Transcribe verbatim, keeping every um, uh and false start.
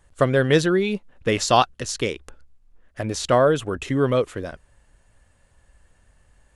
From their misery, they sought escape, and the stars were too remote for them.